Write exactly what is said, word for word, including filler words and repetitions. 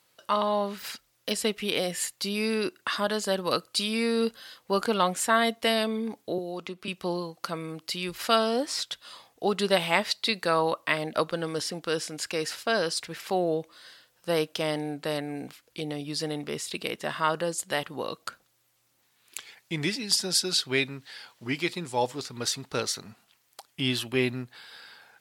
of S A P S, do you, how does that work? Do you work alongside them, or do people come to you first, or do they have to go and open a missing persons case first before they can then, you know, use an investigator? How does that work? In these instances, when we get involved with a missing person, is when